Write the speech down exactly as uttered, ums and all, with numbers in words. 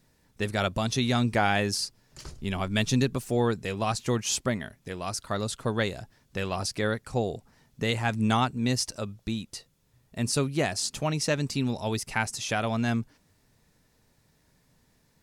They've got a bunch of young guys. You know, I've mentioned it before. They lost George Springer. They lost Carlos Correa. They lost Garrett Cole. They have not missed a beat. And so, yes, twenty seventeen will always cast a shadow on them.